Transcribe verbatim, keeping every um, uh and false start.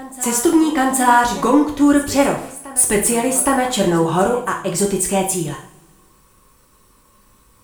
Cestovní kancelář Gong Tour Přerov. Specialista na Černou Horu a exotické cíle.